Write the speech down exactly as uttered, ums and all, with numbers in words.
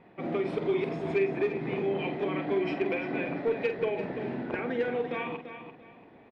To jsou jezdci z Dream Teamu, auto na kojiště B M W Fortěto, Damian Nota.